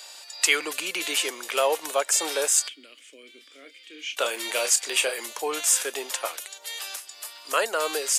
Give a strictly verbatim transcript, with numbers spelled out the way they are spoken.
Theologie, die dich im Glauben wachsen lässt. Nachfolge praktisch. Dein geistlicher Impuls für den Tag. Mein Name ist